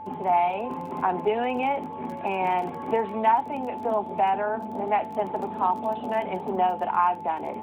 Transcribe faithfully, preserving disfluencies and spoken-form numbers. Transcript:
Today, I'm doing it, and there's nothing that feels better than that sense of accomplishment and to know that I've done it.